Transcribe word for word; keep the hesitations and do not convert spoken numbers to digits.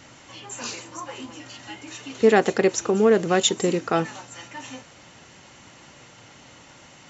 пираты карибского моря два четыре ка